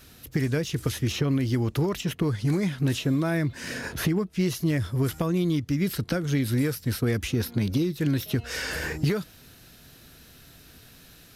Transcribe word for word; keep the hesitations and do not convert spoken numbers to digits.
передачи, посвященной его творчеству. И мы начинаем с его песни в исполнении певицы, также известной своей общественной деятельностью. Ее